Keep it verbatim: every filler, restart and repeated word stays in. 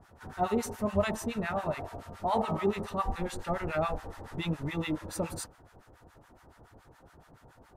At least from what I've seen now, like, all the really top players started out being really some